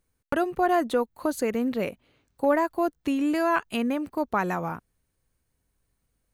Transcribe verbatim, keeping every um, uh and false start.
ᱯᱚᱨᱚᱢᱯᱚᱨᱟ ᱡᱚᱠᱠᱷᱚ ᱥᱮᱨᱮᱧ ᱨᱮ ᱠᱚᱲᱟ ᱠᱚ ᱛᱤᱨᱞᱟᱹ ᱟᱜ ᱮᱱᱮᱢ ᱠᱚ ᱯᱟᱞᱟᱣᱼᱟ ᱾